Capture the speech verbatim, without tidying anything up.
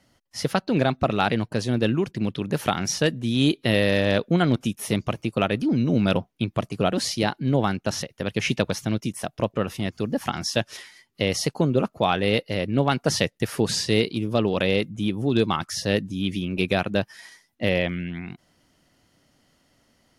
Si è fatto un gran parlare in occasione dell'ultimo Tour de France di eh, una notizia in particolare, di un numero in particolare, ossia novantasette, perché è uscita questa notizia proprio alla fine del Tour de France, eh, secondo la quale eh, novantasette fosse il valore di V due Max di Vingegaard. Ehm,